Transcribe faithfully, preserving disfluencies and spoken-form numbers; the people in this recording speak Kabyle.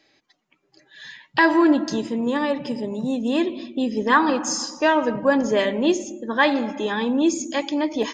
Abuneggif-nni i rekben Yidir, ibda ittṣeffir deg wanzaren-is, dɣa yeldi imi-s akken ad t-yeḥfes.